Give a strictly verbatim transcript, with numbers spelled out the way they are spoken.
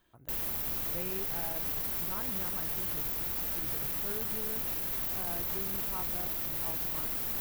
They, uh, Nottingham, I think, is the third year uh, doing the pop-up, and Altamont